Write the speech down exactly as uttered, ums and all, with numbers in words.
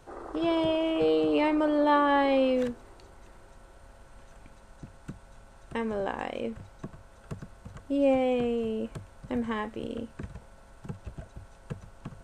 Yay! I'm alive! I'm alive. Yay! I'm happy.